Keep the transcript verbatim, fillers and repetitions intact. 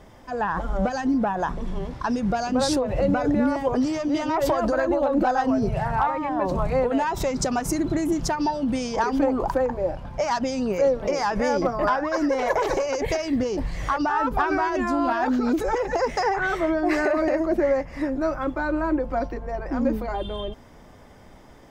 Ala balani bala ami balani show ni mi nga fo do rek ko balani ona fe chama surprise chama umbi amulu e abenge e abe abene e pembe amba amba duma mi donc en parlant de partenaire ami frère donc